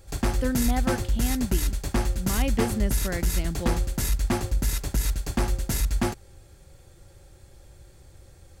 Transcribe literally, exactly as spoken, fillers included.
There never can be. My business, for example,